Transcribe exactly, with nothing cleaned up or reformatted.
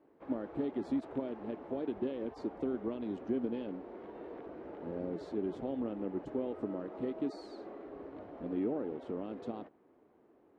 Markakis, he's quite had quite a day. That's the third run he's driven in, as it is home run number twelve for Markakis, and the Orioles are on top.